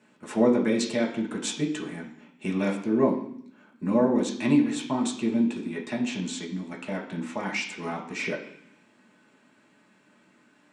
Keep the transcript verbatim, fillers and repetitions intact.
Before the base captain could speak to him, he left the room, nor was any response given to the attention signal the captain flashed throughout the ship.